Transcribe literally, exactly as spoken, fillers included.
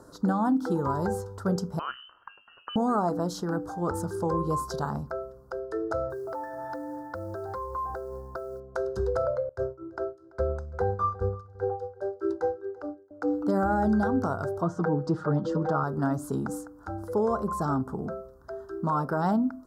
nine kilos, twenty pounds. Moreover, she reports a fall yesterday. There are a number of possible differential diagnoses. For example, migraine,